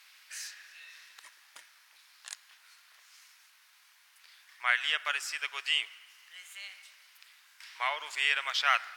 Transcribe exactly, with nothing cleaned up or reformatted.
Marli Aparecida Godinho. Presente. Mauro Vieira Machado.